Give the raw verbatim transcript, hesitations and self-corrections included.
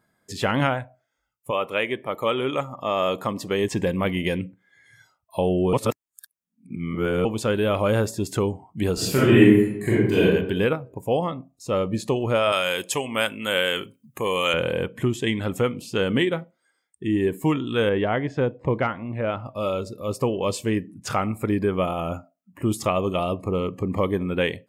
til Shanghai for at drikke et par kolde øller og komme tilbage til Danmark igen. Og så var vi så i det her højhastighedstog. Vi havde selvfølgelig købt uh, billetter på forhånd, så vi stod her uh, to mand uh, på uh, plus enoghalvfems uh, meter i fuld uh, jakkesæt på gangen her, og, og stod og svedte træn, fordi det var plus tredive grader på, det, på den pågældende dag.